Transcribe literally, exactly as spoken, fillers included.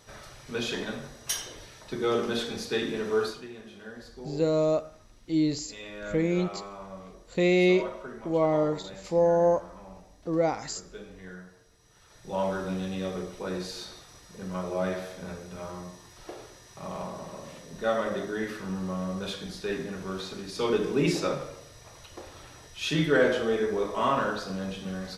Michigan to go to Michigan State University Engineering School. The is print and, uh, he so was for rest. I've been here longer than any other place in my life, and um, uh, got my degree from uh, Michigan State University. So did Lisa. She graduated with honors in engineering.